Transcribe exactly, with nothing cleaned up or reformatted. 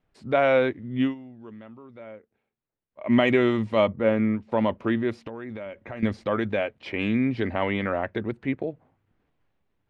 that you remember that might have uh, been from a previous story that kind of started that change in how he interacted with people?